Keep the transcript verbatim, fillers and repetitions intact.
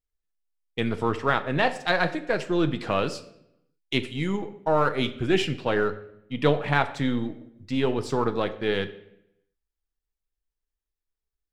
in the first round. And that's, I think that's really because if you are a position player, you don't have to deal with sort of like the